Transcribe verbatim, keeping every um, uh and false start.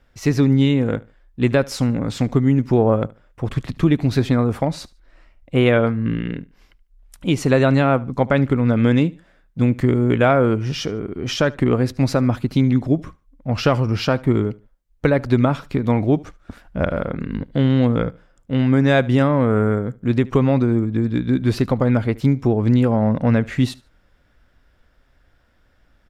saisonnier. Euh, les dates sont, sont communes pour, euh, pour toutes les, tous les concessionnaires de France. Et, euh, et c'est la dernière campagne que l'on a menée. Donc euh, là, euh, ch- chaque responsable marketing du groupe, en charge de chaque euh, plaque de marque dans le groupe, euh, ont, euh, ont mené à bien euh, le déploiement de, de, de, de ces campagnes marketing pour venir en, en appui.